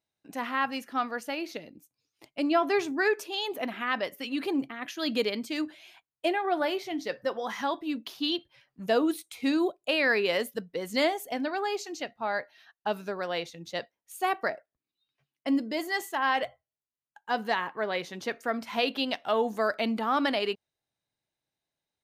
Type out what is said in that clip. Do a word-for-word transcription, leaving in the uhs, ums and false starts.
to have these conversations. And y'all, there's routines and habits that you can actually get into in a relationship that will help you keep those two areas, the business and the relationship part of the relationship, separate. And the business side of that relationship from taking over and dominating